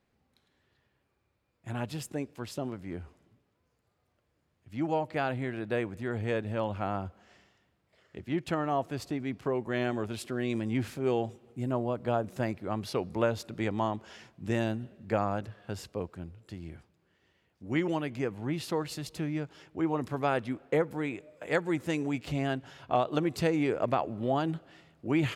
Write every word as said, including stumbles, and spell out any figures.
And I just think for some of you, if you walk out of here today with your head held high, if you turn off this T V program or the stream and you feel, you know what, God, thank you, I'm so blessed to be a mom, then God has spoken to you. We want to give resources to you. We want to provide you every everything we can. Uh, let me tell you about one. We